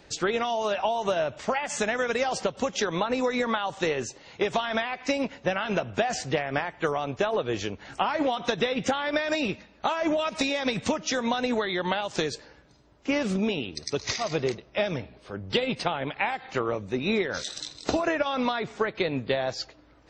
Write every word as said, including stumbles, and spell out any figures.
and all the, all the press and everybody else to put your money where your mouth is. If I'm acting, then I'm the best damn actor on television. I want the daytime Emmy. I want the Emmy. Put your money where your mouth is. Give me the coveted Emmy for Daytime Actor of the Year. Put it on my frickin' desk.